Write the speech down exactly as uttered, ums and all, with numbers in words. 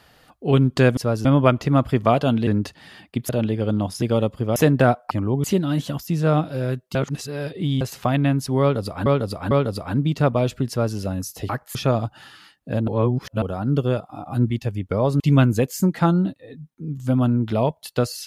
Und äh, wenn wir beim Thema Privatanleger sind, gibt es Anlegerinnen noch Sega oder Privat? Ist denn da Technologien eigentlich aus dieser äh, äh, Finance World, also World, also World, also Anbieter beispielsweise seines technischer äh, oder andere Anbieter wie Börsen, die man setzen kann, wenn man glaubt, dass